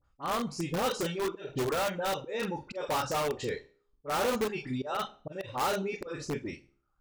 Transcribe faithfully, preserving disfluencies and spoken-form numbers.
આમ સીધા સંયોજક જોડાણના બે મુખ્ય પાસાઓ છે: પ્રારંભની ક્રિયા અને હાલની પરિસ્થિતિ.